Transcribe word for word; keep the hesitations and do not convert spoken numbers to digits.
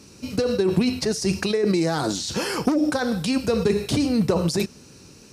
Give them the riches he claims he has. Who can give them the kingdoms he